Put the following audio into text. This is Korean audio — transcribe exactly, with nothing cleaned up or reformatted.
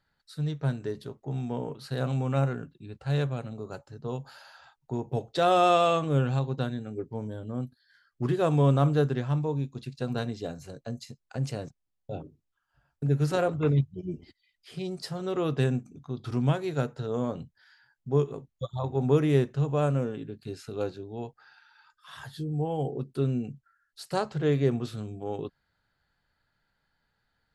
순위판데 조금 뭐 서양 문화를 이게 타협하는 것 같아도 그 복장을 하고 다니는 걸 보면은 우리가 뭐 남자들이 한복 입고 직장 다니지 않지 않지, 않지 않습니까? 근데 그 사람들은 흰, 흰 천으로 된 그 두루마기 같은 뭐 하고 머리에 터반을 이렇게 써가지고 아주 뭐 어떤 스타트rek의 무슨 뭐